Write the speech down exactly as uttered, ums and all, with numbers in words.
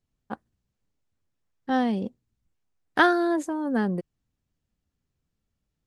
あ、はい。ああ、そうなんです。